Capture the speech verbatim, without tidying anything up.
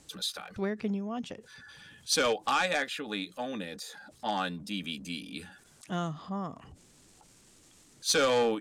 Christmas time. Where can you watch it? So I actually own it on D V D. Uh-huh. So